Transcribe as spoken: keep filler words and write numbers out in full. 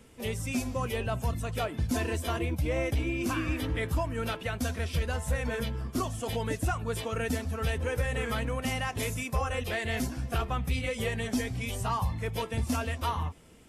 Nei simboli e la forza che hai per restare in piedi. E come una pianta cresce dal seme, rosso come il sangue scorre dentro le tue vene. Ma in un'era che divora il bene, tra vampiri e iene c'è chi sa che potenziale ha.